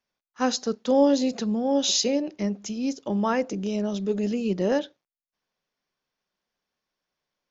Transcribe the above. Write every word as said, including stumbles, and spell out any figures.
Hasto tongersdeitemoarn sin en tiid om mei te gean as begelieder?